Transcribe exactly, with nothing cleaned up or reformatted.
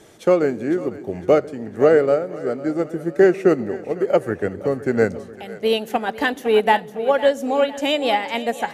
challenges of combating drylands and desertification on the African continent. And being from a country that borders Mauritania and the Sahara.